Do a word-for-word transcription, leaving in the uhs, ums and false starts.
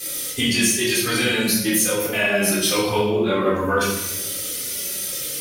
He just it just presented itself as a chokehold, a reverse.